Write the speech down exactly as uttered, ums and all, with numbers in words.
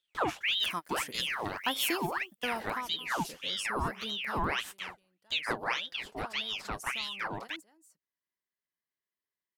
country. I think there are publishers who have been published in